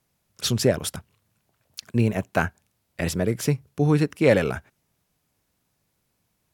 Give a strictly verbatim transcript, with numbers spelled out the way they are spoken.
sun sielusta niin, että esimerkiksi puhuisit kielellä,